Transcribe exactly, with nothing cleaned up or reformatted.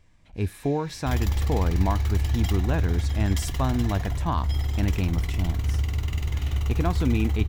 a four-sided toy marked with Hebrew letters and spun like a top in a game of chance. It can also mean a